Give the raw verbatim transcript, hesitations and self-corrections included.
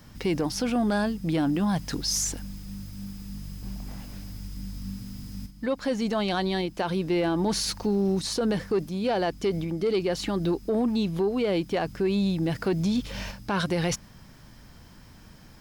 Paix dans ce journal, bienvenue à tous. Le président iranien est arrivé à Moscou ce mercredi à la tête d'une délégation de haut niveau et a été accueilli mercredi par des responsables